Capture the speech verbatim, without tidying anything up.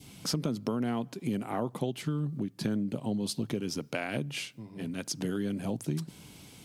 sometimes burnout in our culture, we tend to almost look at it as a badge, mm-hmm. and that's very unhealthy.